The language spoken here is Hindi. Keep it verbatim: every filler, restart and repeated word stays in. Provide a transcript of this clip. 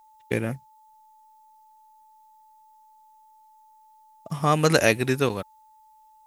फिर हाँ मतलब एग्री तो होगा।